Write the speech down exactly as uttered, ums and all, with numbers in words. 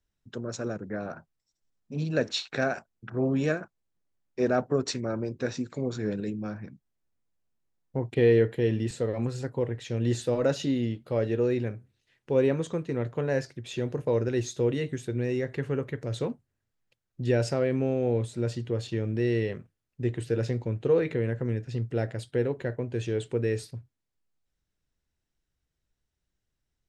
un poquito más alargada. Y la chica rubia era aproximadamente así como se ve en la imagen. Ok, ok, listo, hagamos esa corrección. Listo, ahora sí, caballero Dylan. ¿Podríamos continuar con la descripción, por favor, de la historia y que usted me diga qué fue lo que pasó? Ya sabemos la situación de, de que usted las encontró y que había una camioneta sin placas, pero ¿qué aconteció después de esto?